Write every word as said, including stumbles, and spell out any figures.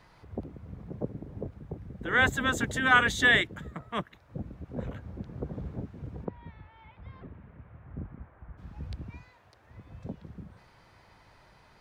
The rest of us are too out of shape.